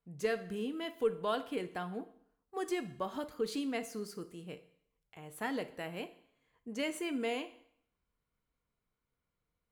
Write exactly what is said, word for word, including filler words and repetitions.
جب بھی میں فٹ بال کھیلتا ہوں مجھے بہت خوشی محسوس ہوتی ہے۔ ایسا لگتا ہے جیسے میں